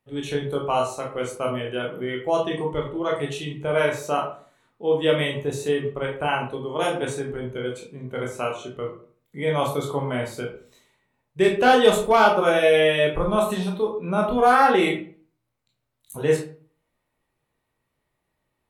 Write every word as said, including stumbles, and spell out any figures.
duecento e passa questa media. Quota di copertura che ci interessa ovviamente sempre tanto, dovrebbe sempre interessarci per le nostre scommesse. Dettaglio squadre, pronostici naturali. Le